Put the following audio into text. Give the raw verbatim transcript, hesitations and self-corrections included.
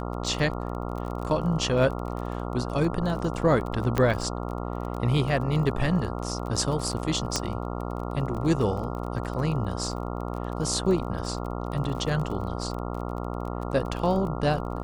check cotton shirt was open at the throat to the breast, and he had an independence, a self-sufficiency, and withal a cleanness, a sweetness, and a gentleness, that told that